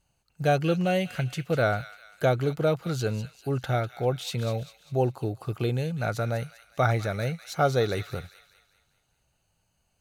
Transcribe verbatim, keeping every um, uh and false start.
गाग्लोबनाय खान्थिफोरा गाग्लोबग्राफोरजों उल्था क'र्ट सिङाव बलखौ खोख्लैनो नाजानाय बाहायजानाय साजायलायफोर।